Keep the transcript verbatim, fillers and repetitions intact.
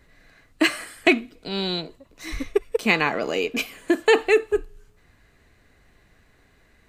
mm, cannot relate.